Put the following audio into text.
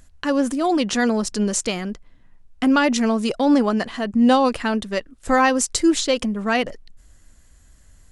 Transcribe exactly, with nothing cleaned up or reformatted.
I was the only journalist in the stand, and my journal the only one that had no account of it, for I was too shaken to write it.